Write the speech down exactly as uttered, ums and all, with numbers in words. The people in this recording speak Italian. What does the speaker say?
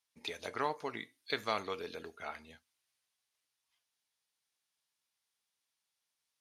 ad Agropoli e Vallo della Lucania.